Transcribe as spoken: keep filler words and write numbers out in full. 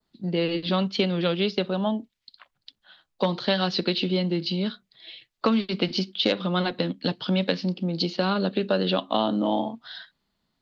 des gens tiennent aujourd'hui, c'est vraiment contraire à ce que tu viens de dire. Comme je t'ai dit, tu es vraiment la, la première personne qui me dit ça. La plupart des gens, oh non,